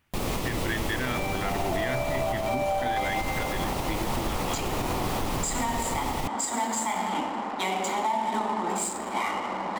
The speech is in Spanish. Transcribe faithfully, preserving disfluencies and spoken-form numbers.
emprenderá un largo viaje en busca de la hija del espíritu del mal. 수락산, 수락산에 열차가 들어오고 있습니다.